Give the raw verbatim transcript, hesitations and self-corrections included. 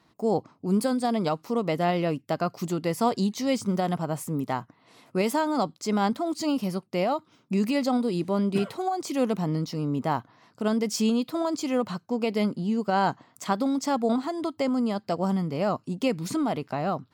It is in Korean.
운전자는 옆으로 매달려 있다가 구조돼서 이 주의 진단을 받았습니다. 외상은 없지만 통증이 계속되어 육 일 정도 입원 뒤 통원 치료를 받는 중입니다. 그런데 지인이 통원 치료로 바꾸게 된 이유가 자동차 보험 한도 때문이었다고 하는데요. 이게 무슨 말일까요?